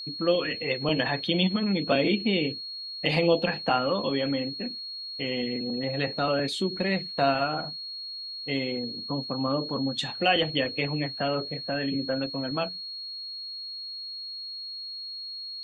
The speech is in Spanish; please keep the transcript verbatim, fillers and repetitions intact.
ejemplo, eh, eh, bueno, es aquí mismo en mi país y es en otro estado, obviamente. Eh, es el estado de Sucre, está eh, conformado por muchas playas, ya que es un estado que está delimitando con el mar.